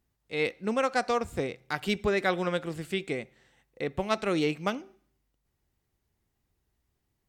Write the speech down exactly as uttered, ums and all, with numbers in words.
Eh, número catorce, aquí puede que alguno me crucifique. Eh, ponga Troy Aikman.